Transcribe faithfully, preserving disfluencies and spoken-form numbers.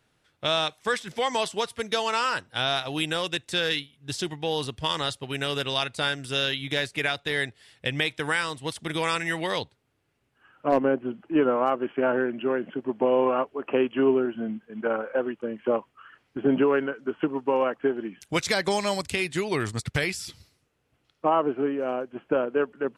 Uh, first and foremost, what's been going on? Uh, we know that uh, the Super Bowl is upon us, but we know that a lot of times uh, you guys get out there and, and make the rounds. What's been going on in your world? Oh, man, just, you know, obviously out here enjoying Super Bowl out with Kay Jewelers and, and uh, everything. So just enjoying the, the Super Bowl activities. What you got going on with Kay Jewelers, Mister Pace? Obviously, uh, just uh, they're they're